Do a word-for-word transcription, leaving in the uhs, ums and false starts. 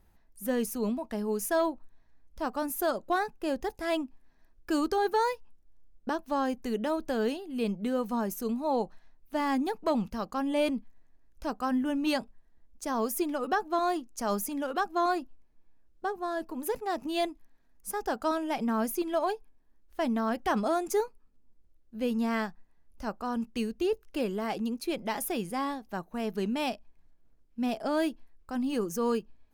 rơi xuống một cái hố sâu. Thỏ con sợ quá kêu thất thanh: "Cứu tôi với!" Bác voi từ đâu tới liền đưa vòi xuống hồ và nhấc bổng thỏ con lên. Thỏ con luôn miệng: "Cháu xin lỗi bác voi, cháu xin lỗi bác voi." Bác voi cũng rất ngạc nhiên. Sao thỏ con lại nói xin lỗi? Phải nói cảm ơn chứ. Về nhà, thỏ con tíu tít kể lại những chuyện đã xảy ra và khoe với mẹ. "Mẹ ơi, con hiểu rồi.